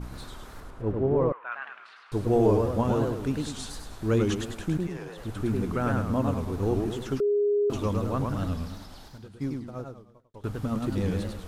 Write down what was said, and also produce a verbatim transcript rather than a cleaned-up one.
A war of bandits, the war of wild beasts, raged two years between the Grand Monarch with all his troops on the one hand and a few thousand mountaineers